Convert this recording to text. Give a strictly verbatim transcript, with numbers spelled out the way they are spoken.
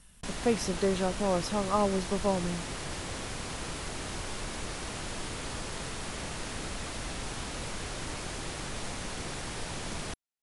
The face of Deja Forest hung always before me.